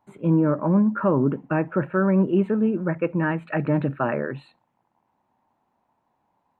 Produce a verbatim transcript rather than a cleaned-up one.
in your own code by preferring easily recognized identifiers.